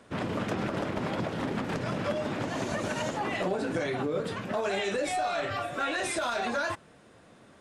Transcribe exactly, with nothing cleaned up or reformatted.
That wasn't very good. I want to hear this side. No, this side, because that's...